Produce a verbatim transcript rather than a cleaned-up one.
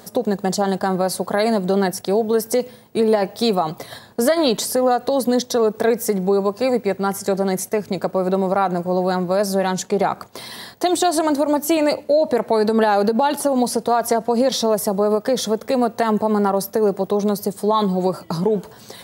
Заступник начальника ем ве ес України в Донецькій області Ілля Ківа. За ніч сили АТО знищили тридцять бойовиків і п'ятнадцять одиниць техніки, повідомив радник голови ем ве ес Зорян Шкіряк. Тим часом інформаційний опір, повідомляє у Дебальцевому, ситуація погіршилася. Бойовики швидкими темпами наростили потужності флангових груп.